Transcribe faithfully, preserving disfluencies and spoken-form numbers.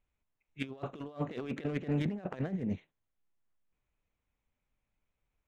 Di waktu luang kayak weekend-weekend gini ngapain aja nih?